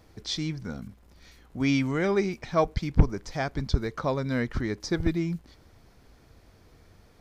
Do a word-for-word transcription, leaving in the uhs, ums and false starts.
achieve them. We really help people to tap into their culinary creativity,